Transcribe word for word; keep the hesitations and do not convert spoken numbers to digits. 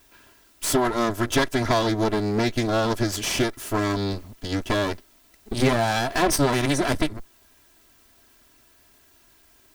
sort of rejecting Hollywood and making all of his shit from the U K. Yeah, absolutely. And he's, I think...